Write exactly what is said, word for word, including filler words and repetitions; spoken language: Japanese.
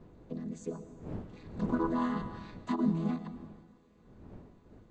なんですよ。ところが多分ね、